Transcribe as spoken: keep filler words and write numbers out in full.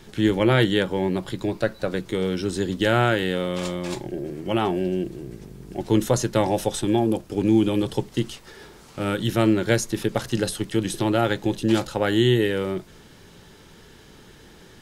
Puis voilà, hier on a pris contact avec euh, José Riga et euh, on, voilà, on, encore une fois c'est un renforcement. Donc pour nous, dans notre optique, euh, Ivan reste et fait partie de la structure du Standard et continue à travailler. Et, euh,